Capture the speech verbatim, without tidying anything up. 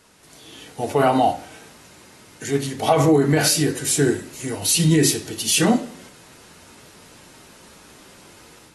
Bon, premièrement, je dis bravo et merci à tous ceux qui ont signé cette pétition.